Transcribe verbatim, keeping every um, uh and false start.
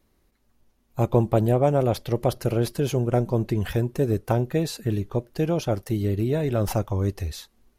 Acompañaban a las tropas terrestres un gran contingente de tanques, helicópteros, artillería y lanzacohetes.